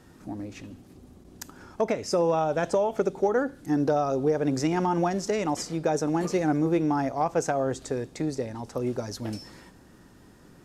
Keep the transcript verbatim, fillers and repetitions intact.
formation. Okay, so uh, that's all for the quarter, and uh, we have an exam on Wednesday, and I'll see you guys on Wednesday, and I'm moving my office hours to Tuesday, and I'll tell you guys when.